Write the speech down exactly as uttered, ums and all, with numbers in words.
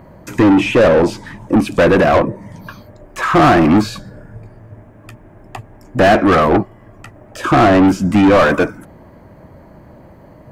thin shells and spread it out, times that row times dr, that